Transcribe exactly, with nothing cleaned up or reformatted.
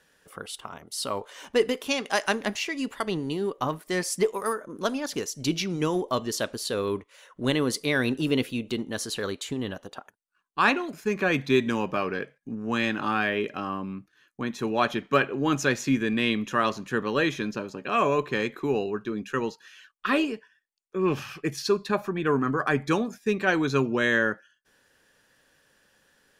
first time. So, but but Cam, I, I'm I'm sure you probably knew of this. Or, or let me ask you this: did you know of this episode when it was airing, even if you didn't necessarily tune in at the time? I don't think I did know about it when I um went to watch it, but once I see the name Trials and Tribulations, I was like, oh, okay, cool. We're doing Tribbles. I, ugh, it's so tough for me to remember. I don't think I was aware